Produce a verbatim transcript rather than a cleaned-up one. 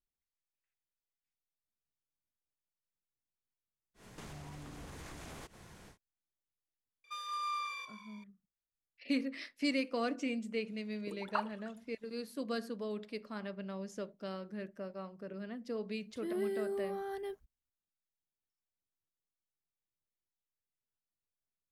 हाँ, फिर फिर एक और चेंज देखने में मिलेगा है ना। फिर सुबह सुबह उठ के खाना बनाओ, सबका घर का काम करो है ना, जो भी Do छोटा मोटा you होता है। wanna